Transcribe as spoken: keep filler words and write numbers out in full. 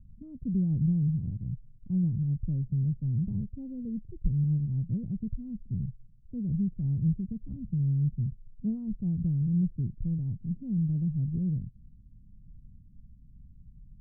Not to be outdone, however, I got my place in the sun by cleverly tipping my rival as he passed me, so that he fell into the fountain arrangement, while I sat down in the seat pulled out for him by the head waiter.